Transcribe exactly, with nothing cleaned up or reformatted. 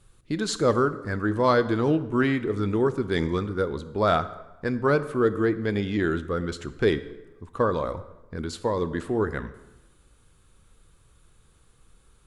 He discovered and revived an old breed of the north of England that was black, and bred for a great many years by Mister Pape of Carlisle, and his father before him.